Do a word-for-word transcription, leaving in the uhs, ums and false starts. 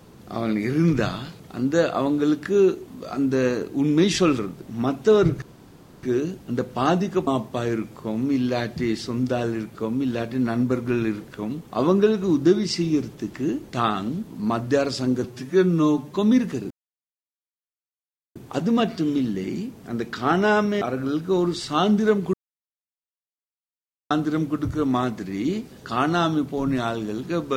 அவன் இருந்தா அந்த அவங்களுக்கு அந்த உண்மை சொல்றது, மற்றவருக்கு அந்த பாதிக்க அப்பா இருக்கும், இல்லாட்டி சொந்தால் இருக்கும், இல்லாட்டி நண்பர்கள் இருக்கும், அவங்களுக்கு உதவி செய்யறதுக்கு தான் மத்திய அரசாங்கத்துக்கு நோக்கம் இருக்கிறது. அது மட்டும் இல்லை, அந்த காணாமையாளர்களுக்கு ஒரு சாந்திரம் சாந்திரம் கொடுக்கிற மாதிரி காணாம போன ஆள்களுக்கு